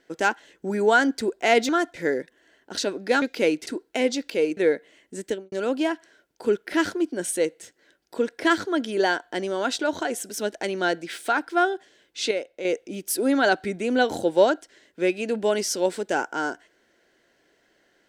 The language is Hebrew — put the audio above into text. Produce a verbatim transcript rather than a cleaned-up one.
אותה. We want to educate her. עכשיו, גם educate, to educate her, זה טרמינולוגיה כל כך מתנשאת, כל כך מגעילה, אני ממש לא יכולה, זאת אומרת, אני מעדיפה כבר שיצאו עם הלפידים לרחובות, ויגידו בוא נשרוף אותה.